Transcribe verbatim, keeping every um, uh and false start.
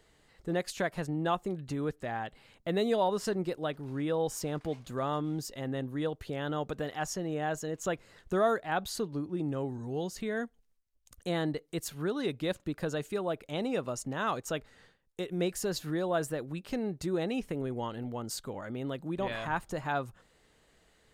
The next track has nothing to do with that. And then you'll all of a sudden get like real sampled drums and then real piano, but then S N E S. And it's like, there are absolutely no rules here. And it's really a gift because I feel like any of us now, it's like, it makes us realize that we can do anything we want in one score. I mean, like we don't yeah. have to have